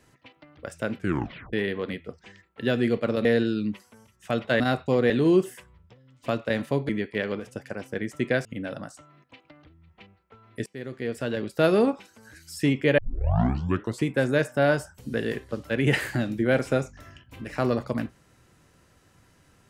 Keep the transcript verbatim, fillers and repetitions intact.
bastante eh, bonito. Ya os digo, perdón, el, falta de nada por el luz, falta de enfoque, vídeo que hago de estas características y nada más. Espero que os haya gustado. Si queréis cositas de estas, de tonterías diversas, dejadlo en los comentarios.